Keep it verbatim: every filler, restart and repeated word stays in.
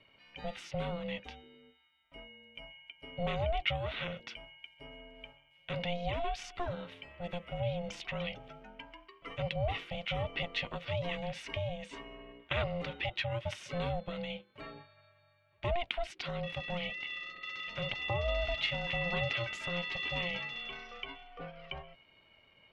with snow in it. Melanie drew a hat, and a yellow scarf with a green stripe, and Miffy drew a picture of her yellow skis, and a picture of a snow bunny. Then it was time for break, and all the children went outside to play.